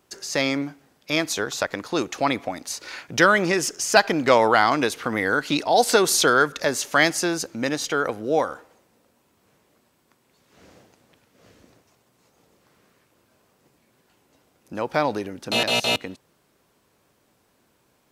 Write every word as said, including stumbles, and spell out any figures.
Same answer, second clue, twenty points. During his second go-around as premier, he also served as France's Minister of War. No penalty to, to miss. You can